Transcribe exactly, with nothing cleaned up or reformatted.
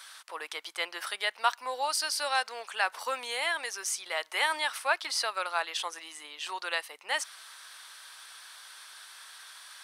Pour le capitaine de frégate Marc Moreau, ce sera donc la première, mais aussi la dernière fois qu'il survolera les Champs-Élysées, jour de la fête nationale.